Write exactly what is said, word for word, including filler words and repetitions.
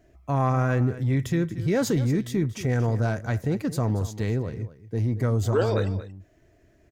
on YouTube. He has a YouTube channel that I think it's almost daily that he goes on. Really? And,